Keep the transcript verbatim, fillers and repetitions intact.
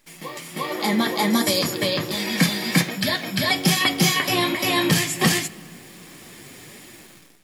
Emma, Emma, baby. Yup, yup, yup.